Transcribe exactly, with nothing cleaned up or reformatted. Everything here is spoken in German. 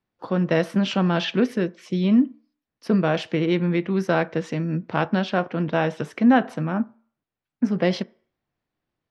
Aufgrund dessen schon mal Schlüsse ziehen, zum Beispiel eben, wie du sagtest, eben Partnerschaft und da ist das Kinderzimmer. So welche